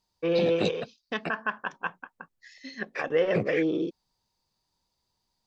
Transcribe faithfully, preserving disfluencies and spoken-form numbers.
ए अरे भाई।